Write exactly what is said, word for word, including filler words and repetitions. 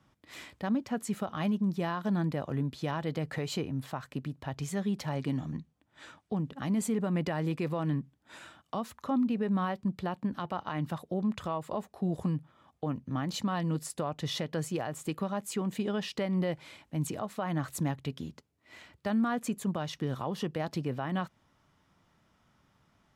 Damit hat sie vor einigen Jahren an der Olympiade der Köche im Fachgebiet Patisserie teilgenommen und eine Silbermedaille gewonnen. Oft kommen die bemalten Platten aber einfach obendrauf auf Kuchen und manchmal nutzt Dorte Schetter sie als Dekoration für ihre Stände, wenn sie auf Weihnachtsmärkte geht. Dann malt sie zum Beispiel rauschebärtige Weihnachts